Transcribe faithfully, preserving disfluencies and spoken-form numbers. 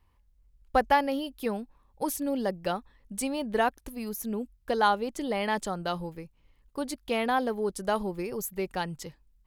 ਪਤਾ ਨਹੀਂ ਕਿਉਂ ਉਸ ਨੂੰ ਲੱਗਾ ਜਿਵੇਂ ਦਰਖ਼ਤ ਵੀ ਉਸ ਨੂੰ ਕਲਾਵੇ ਚ ਲੈਣਾ ਚਾਹੁੰਦਾ ਹੋਵੇ, ਕੁੱਝ ਕਹਿਣਾ ਲਵੋਚਦਾ ਹੋਵੇ ਉਸ ਦੇ ਕੰਨ ਚ.